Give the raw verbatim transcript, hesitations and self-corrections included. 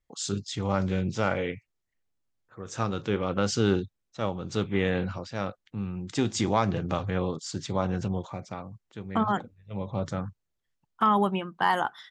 十几万人在合唱的，对吧？但是在我们这边好像，嗯，就几万人吧，没有十几万人这么夸张，就没有国嗯内这么夸张。啊，我明白了。